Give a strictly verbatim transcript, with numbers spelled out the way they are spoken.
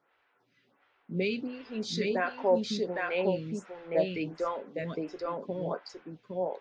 Maybe he should Maybe not call people names that they don't that they don't want to be called.